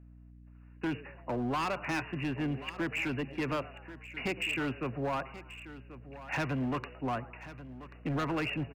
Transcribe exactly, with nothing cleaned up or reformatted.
There's a lot of passages in Scripture that give us pictures of what heaven looks like. In Revelation